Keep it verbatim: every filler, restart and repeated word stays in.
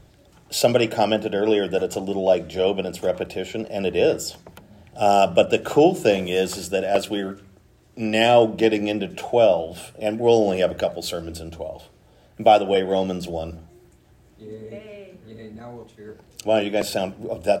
Somebody commented earlier that it's a little like Job in its repetition, and it is. Uh, but the cool thing is, is that as we're now getting into twelve, and we'll only have a couple sermons in twelve. And by the way, Romans one. Yay. Yay. Now we'll cheer. Wow, you guys sound... Oh, that